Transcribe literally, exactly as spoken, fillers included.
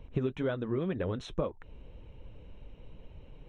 He looked around the room and no one spoke.